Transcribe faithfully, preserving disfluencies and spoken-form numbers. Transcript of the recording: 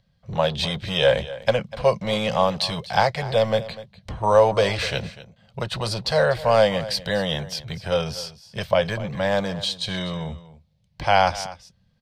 my G P A, and it put me onto academic probation, which was a terrifying experience because if I didn't manage to pass